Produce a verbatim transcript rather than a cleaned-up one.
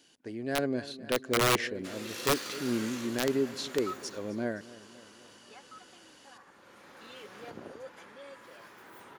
The unanimous declaration of the thirteen United States of America.